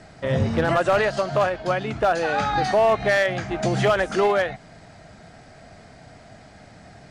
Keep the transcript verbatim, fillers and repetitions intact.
Eh, que la mayoría son todas escuelitas de, de hockey, instituciones, clubes